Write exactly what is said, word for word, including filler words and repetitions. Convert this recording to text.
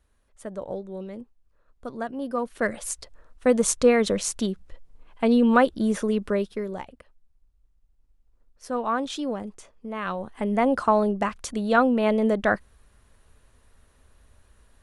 said the old woman, "but let me go first, for the stairs are steep, and you might easily break your leg." So on she went, now and then calling back to the young man in the dark.